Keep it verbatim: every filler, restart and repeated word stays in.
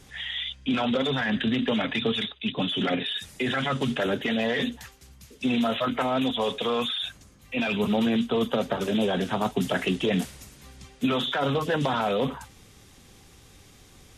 y nombra a los agentes diplomáticos y consulares. Esa facultad la tiene él, y ni más faltaba a nosotros en algún momento tratar de negar esa facultad que él tiene. Los cargos de embajador